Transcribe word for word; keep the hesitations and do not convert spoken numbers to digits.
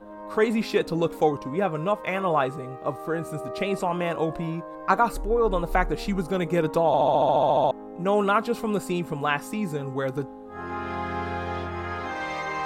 Crazy shit to look forward to. We have enough analyzing of, for instance, the Chainsaw Man O P. I got spoiled on the fact that she was gonna get a doll. No, not just from the scene from last season where the